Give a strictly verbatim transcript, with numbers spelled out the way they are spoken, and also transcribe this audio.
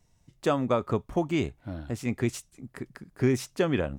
시점과 그 폭이 네. 사실 그, 시, 그, 그, 그 시점이라는